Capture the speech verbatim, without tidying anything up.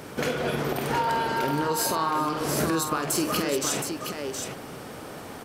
A new song produced by T K.